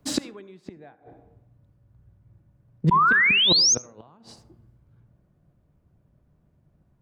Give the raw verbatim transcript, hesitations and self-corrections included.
see when you see that? Do you see people that are lost?